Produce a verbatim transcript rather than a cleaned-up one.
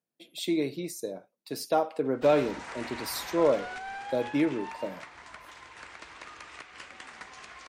Shigehisa to stop the rebellion and to destroy the Abiru clan.